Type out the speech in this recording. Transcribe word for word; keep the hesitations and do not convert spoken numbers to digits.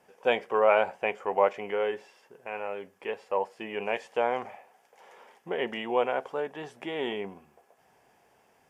Thanks, Bariah. Thanks for watching, guys. And I guess I'll see you next time. Maybe when I play this game.